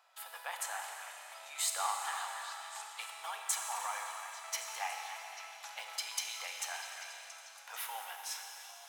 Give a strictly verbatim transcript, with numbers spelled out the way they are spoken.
For the better, you start now. Ignite tomorrow, today. N T T Data. Performance